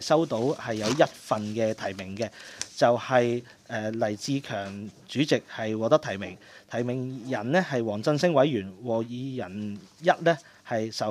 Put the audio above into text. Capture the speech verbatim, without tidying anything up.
收到係有一份嘅提名嘅，就係誒黎志強主席係獲得提名，提名人呢係黃振聲委員，和議人一呢係受